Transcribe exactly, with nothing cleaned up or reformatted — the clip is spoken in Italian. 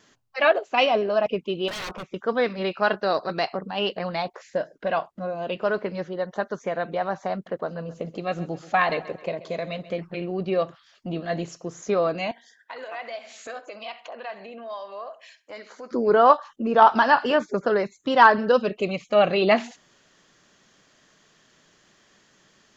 Però lo sai allora che ti dirò che siccome mi ricordo, vabbè, ormai è un ex, però eh, ricordo che il mio fidanzato si arrabbiava sempre quando mi sentiva sbuffare perché era chiaramente il preludio di una discussione. Allora adesso, se mi accadrà di nuovo nel futuro, dirò, ma no, io sto solo espirando perché mi sto rilassando.